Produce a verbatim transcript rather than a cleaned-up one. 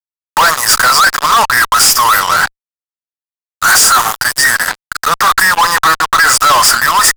Ване сказать многое бы стоило. На самом-то деле, кто только ему не предупреждал, слилось